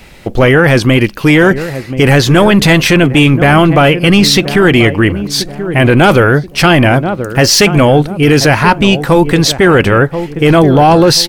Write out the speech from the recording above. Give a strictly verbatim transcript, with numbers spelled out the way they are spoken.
The player has made it clear it has no intention of being bound by any security agreements, and another, China, has signaled it is a happy co-conspirator in a lawless